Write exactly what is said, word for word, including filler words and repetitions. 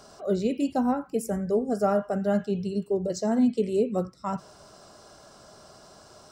और ये भी कहा कि सन दो हज़ार पंद्रह की डील को बचाने के लिए वक्त हाथ